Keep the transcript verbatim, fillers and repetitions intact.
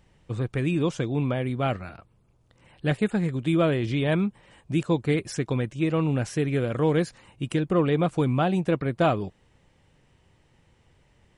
los despedidos según Mary Barra. La jefa ejecutiva de G M dijo que se cometieron una serie de errores y que el problema fue mal interpretado.